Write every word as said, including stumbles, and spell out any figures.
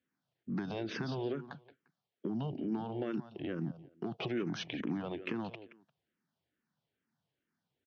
bedensel olarak onu normal, yani oturuyormuş gibi uyanıkken oturuyor.